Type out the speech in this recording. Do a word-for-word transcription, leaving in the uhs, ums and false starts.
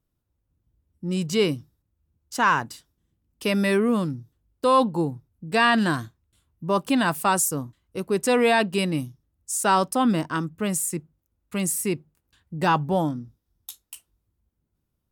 Niger, Chad, Cameroon, Togo, Ghana, Burkina Faso, Equatorial Guinea, Sao Tome and Principe, Principe, Gabon.